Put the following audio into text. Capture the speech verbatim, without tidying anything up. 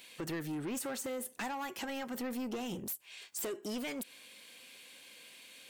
with review resources. I don't like coming up with review games. So even